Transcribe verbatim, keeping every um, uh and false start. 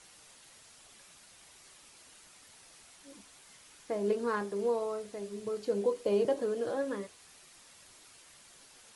Phải linh hoạt, đúng rồi, phải môi trường quốc tế các thứ nữa mà.